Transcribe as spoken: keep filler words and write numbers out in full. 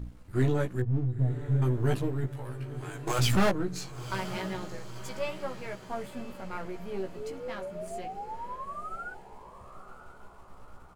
Greenlight um, Rental Report. I'm Les Roberts. I'm Ann Elder. Today you'll hear a portion from our review of the two thousand six